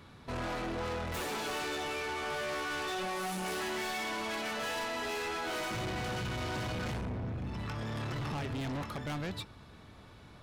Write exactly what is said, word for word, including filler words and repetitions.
ਅੱਜ ਦੀਆਂ ਮੁੱਖ ਖਬਰਾਂ ਵਿੱਚ